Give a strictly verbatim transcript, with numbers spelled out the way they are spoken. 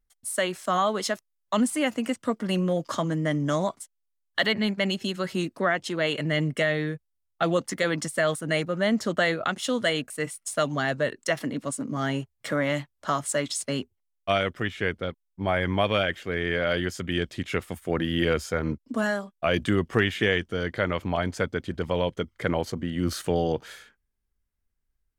so far, which I've, honestly, I think is probably more common than not. I don't know many people who graduate and then go, I want to go into sales enablement, although I'm sure they exist somewhere, but it definitely wasn't my career path, so to speak. I appreciate that. My mother actually uh, used to be a teacher for forty years, and well, I do appreciate the kind of mindset that you developed that can also be useful